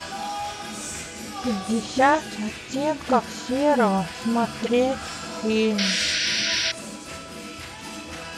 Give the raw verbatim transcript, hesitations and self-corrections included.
пятьдесят оттенков серого смотреть фильм.